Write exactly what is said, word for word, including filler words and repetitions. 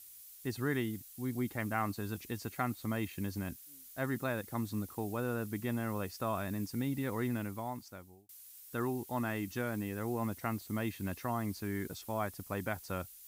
it's really, we, we came down to, it's a, it's a transformation, isn't it? Mm. Every player that comes on the call, whether they're a beginner or they start at an intermediate or even an advanced level, they're all on a journey, they're all on a transformation. They're trying to aspire to play better